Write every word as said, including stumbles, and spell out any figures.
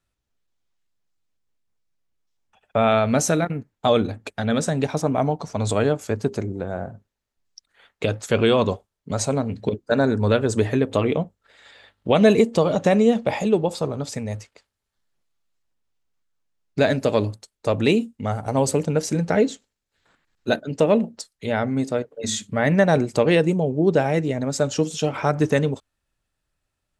فمثلا هقول لك انا مثلا جه حصل معايا موقف وانا صغير في حته ال... كانت في الرياضه مثلا، كنت انا المدرس بيحل بطريقه وانا لقيت طريقه تانية بحل وبوصل لنفس الناتج. لا انت غلط. طب ليه؟ ما انا وصلت لنفس اللي انت عايزه. لا انت غلط يا عمي. طيب ماشي، مع ان انا الطريقه دي موجوده عادي، يعني مثلا شفت شرح حد تاني